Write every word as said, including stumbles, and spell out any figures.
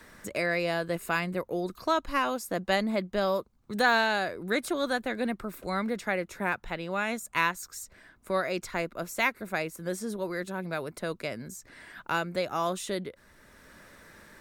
area. They find their old clubhouse that Ben had built. The ritual that they're going to perform to try to trap Pennywise asks for a type of sacrifice. And this is what we were talking about with tokens. Um, they all should